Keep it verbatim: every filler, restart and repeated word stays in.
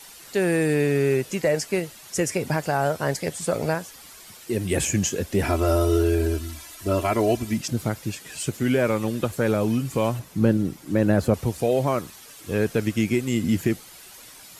øh, de danske selskaber har klaret regnskabssæsonen, Lars? Jamen, jeg synes, at det har været, øh, været ret overbevisende, faktisk. Selvfølgelig er der nogen, der falder udenfor, men, men altså på forhånd, øh, da vi gik ind i, i feb-